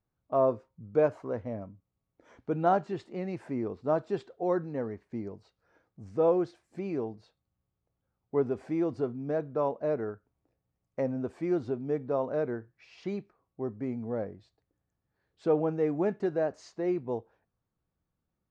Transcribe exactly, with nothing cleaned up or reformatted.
of Bethlehem. But not just any fields, not just ordinary fields. Those fields were the fields of Migdal Eder, and in the fields of Migdal Eder, sheep were being raised. So when they went to that stable,